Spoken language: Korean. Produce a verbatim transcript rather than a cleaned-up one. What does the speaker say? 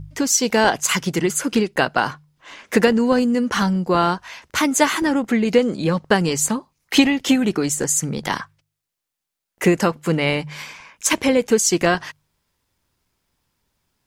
토씨가 자기들을 속일까봐 그가 누워있는 방과 판자 하나로 분리된 옆방에서 귀를 기울이고 있었습니다. 그 덕분에 차펠레토 씨가